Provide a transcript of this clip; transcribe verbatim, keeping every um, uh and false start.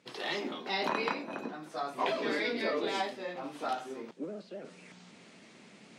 Damn. Eddie, I'm saucy. I'm saucy. I'm saucy.